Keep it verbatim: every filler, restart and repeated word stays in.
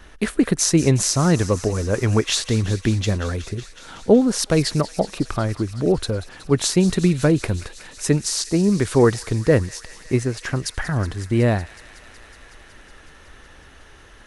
If we could see inside of a boiler in which steam had been generated, all the space not occupied with water would seem to be vacant, since steam before it is condensed is as transparent as the air.